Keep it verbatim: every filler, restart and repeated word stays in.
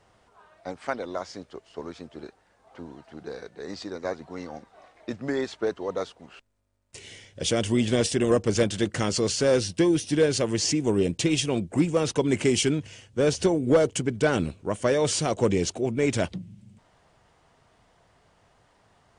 and find a lasting solution to the to, to the, the incident that's going on. It may spread to other schools. Ashanti Regional Student Representative Council says those students have received orientation on grievance communication. There's still work to be done. Raphael Sarkodie is coordinator.